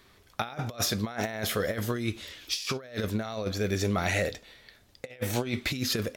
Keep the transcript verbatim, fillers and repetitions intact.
I busted my ass for every shred of knowledge that is in my head. Every piece of